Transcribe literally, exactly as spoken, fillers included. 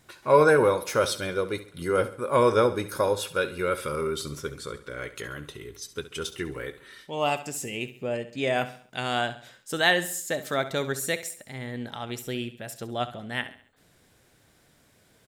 Oh, they will. Trust me. They'll be U F. Oh, they'll be calls about U F Os and things like that, guaranteed. But just you wait. We'll have to see. But yeah, uh, so that is set for October sixth, and obviously, best of luck on that.